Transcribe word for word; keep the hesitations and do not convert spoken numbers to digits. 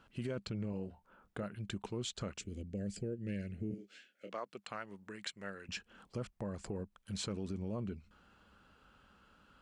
He got to know, got into close touch with a Barthorpe man who, about the time of Brake's marriage, left Barthorpe and settled in London.